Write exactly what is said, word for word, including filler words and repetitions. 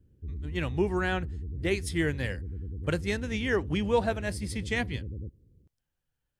you know, move around dates here and there. But at the end of the year, we will have an S E C champion.